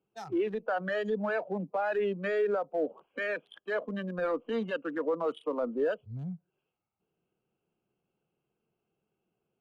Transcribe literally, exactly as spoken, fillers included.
Ήδη τα μέλη μου έχουν πάρει email από χθες και έχουν ενημερωθεί για το γεγονός της Ολλανδίας. Ναι.